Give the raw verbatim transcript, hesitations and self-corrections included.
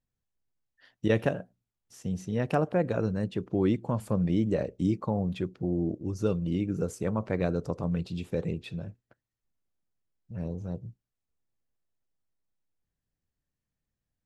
E aquela, sim, sim, é aquela pegada, né? Tipo, ir com a família, ir com, tipo, os amigos, assim, é uma pegada totalmente diferente, né? É, exato.